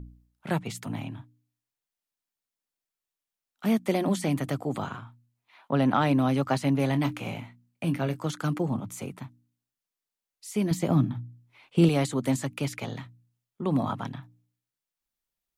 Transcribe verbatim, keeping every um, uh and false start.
rapistuneina. Ajattelen usein tätä kuvaa. Olen ainoa, joka sen vielä näkee, enkä ole koskaan puhunut siitä. Siinä se on, hiljaisuutensa keskellä, lumoavana.